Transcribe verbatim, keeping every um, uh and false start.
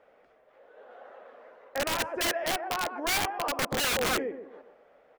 And I said, and my grandmama told me.